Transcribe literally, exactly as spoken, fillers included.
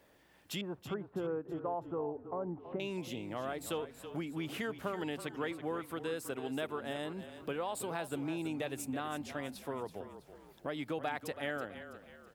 Jesus' priesthood is also unchanging, all right? So we, we hear permanent. It's a great word for this, that it will never end, but it also has the meaning that it's non-transferable, right? You go back to Aaron.